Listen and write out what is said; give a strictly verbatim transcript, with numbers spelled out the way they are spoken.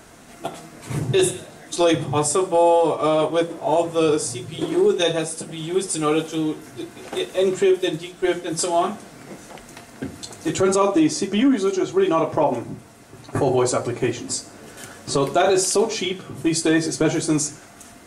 Is it actually possible uh, with all the C P U that has to be used in order to encrypt and decrypt and so on? It turns out the C P U usage is really not a problem for voice applications. So that is so cheap these days, especially since